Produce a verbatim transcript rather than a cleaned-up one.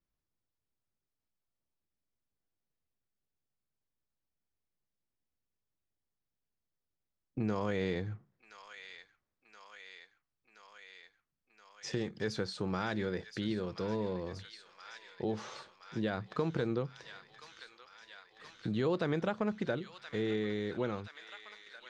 No, eh, No, eh, no, eh, no, eh, no, sí, eh, eso es no, sumario, eh, eso es despido, sumario, todo. despido, todo. Uf, ya, comprendo. Ya, comprendo. Ya, comprendo. Yo también trabajo en hospital. Yo también trabajo en Eh, hospital. bueno, Bueno,